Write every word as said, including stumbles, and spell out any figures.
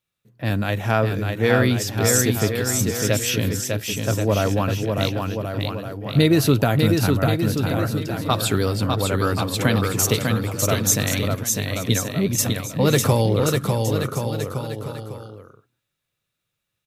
and I'd have and a I'd very have specific conception of what I wanted, what I wanted, what I wanted. Maybe this was back in the time, back in the time, pop surrealism or whatever. I was trying to make a statement of what I was saying, what I was saying, you know, maybe something political, political, political, political.